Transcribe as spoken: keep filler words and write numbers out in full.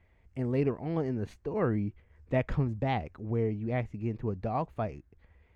And later on in the story, that comes back where you actually get into a dogfight